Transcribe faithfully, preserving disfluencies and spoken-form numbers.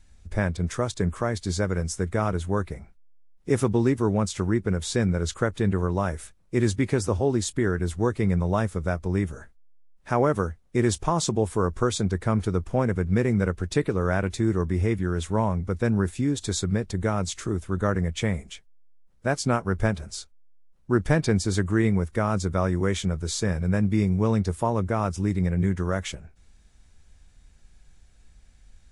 Repent and trust in Christ is evidence that God is working. If a believer wants to repent of sin that has crept into her life, it is because the Holy Spirit is working in the life of that believer. However, it is possible for a person to come to the point of admitting that a particular attitude or behavior is wrong but then refuse to submit to God's truth regarding a change. That's not repentance. Repentance is agreeing with God's evaluation of the sin and then being willing to follow God's leading in a new direction.